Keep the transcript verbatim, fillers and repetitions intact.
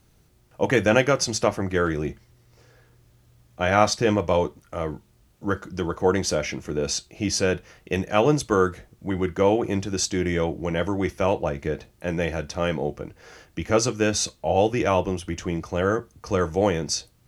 Okay, then I got some stuff from Gary Lee. I asked him about uh, rec- the recording session for this. He said, in Ellensburg, we would go into the studio whenever we felt like it, and they had time open. Because of this, all the albums between Clair- Clairvoyance